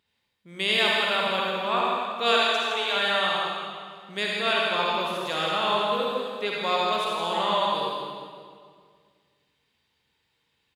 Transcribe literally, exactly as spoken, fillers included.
में अपना बटुआ घर छोड़ी आया आं। में घर बापस जाना होग ते बापस औना होग।